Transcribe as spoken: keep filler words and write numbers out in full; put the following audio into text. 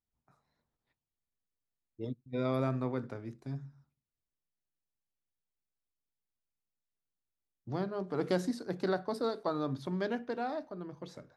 Y él quedó dando vueltas, ¿viste? Bueno, pero es que así, so- es que las cosas cuando son menos esperadas es cuando mejor salen.